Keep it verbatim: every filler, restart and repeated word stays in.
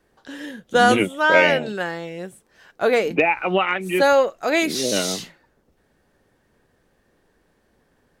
That's not saying. Nice. Okay. That, well, I'm just, so, okay. Yeah. Shh.